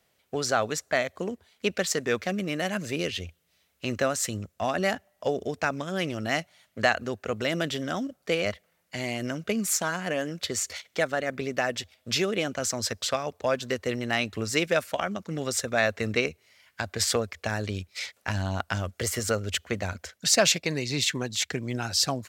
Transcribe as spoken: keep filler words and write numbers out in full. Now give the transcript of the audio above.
usar o espéculo e percebeu que a menina era virgem. Então, assim, olha o, o tamanho, né, da, do problema de não ter, é, não pensar antes que a variabilidade de orientação sexual pode determinar, inclusive, a forma como você vai atender a pessoa que está ali a, a, precisando de cuidado. Você acha que não existe uma discriminação